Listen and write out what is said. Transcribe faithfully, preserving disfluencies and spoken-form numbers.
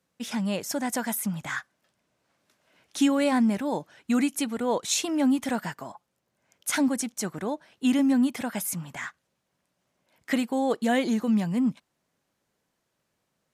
향해 쏟아져 갔습니다. 기호의 안내로 요릿집으로 쉰 명이 들어가고 창고집 쪽으로 일흔 명이 들어갔습니다. 그리고 열일곱 명은